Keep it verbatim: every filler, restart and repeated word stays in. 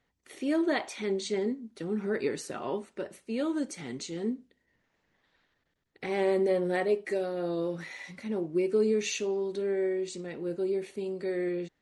Feel that tension. Don't hurt yourself, but feel the tension. And then let it go and kind of wiggle your shoulders. You might wiggle your fingers.